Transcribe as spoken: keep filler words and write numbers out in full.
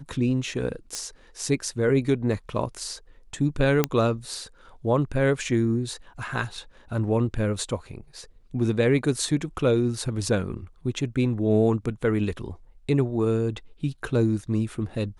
clean shirts, six very good neckcloths, two pair of gloves, one pair of shoes, a hat, and one pair of stockings, with a very good suit of clothes of his own, which had been worn but very little. In a word, he clothed me from head